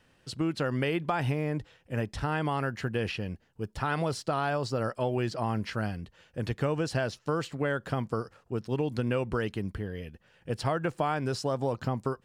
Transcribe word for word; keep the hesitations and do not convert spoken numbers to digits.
Boots are made by hand in a time-honored tradition with timeless styles that are always on trend. And Tecovas has first wear comfort with little to no break-in period. It's hard to find this level of comfort